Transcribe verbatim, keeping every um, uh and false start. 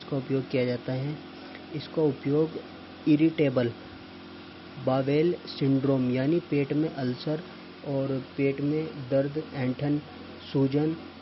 इसका उपयोग किया जाता है। इसका उपयोग इरिटेबल बावेल सिंड्रोम यानी पेट में अल्सर और पेट में दर्द, ऐंठन, सूजन